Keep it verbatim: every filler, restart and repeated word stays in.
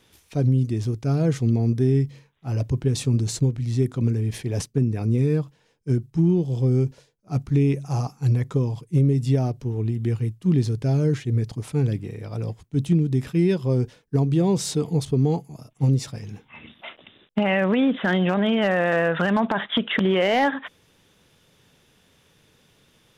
familles des otages ont demandé à la population de se mobiliser comme elle l'avait fait la semaine dernière euh, pour euh, appeler à un accord immédiat pour libérer tous les otages et mettre fin à la guerre. Alors, peux-tu nous décrire euh, l'ambiance en ce moment en Israël ? euh, Oui, c'est une journée euh, vraiment particulière.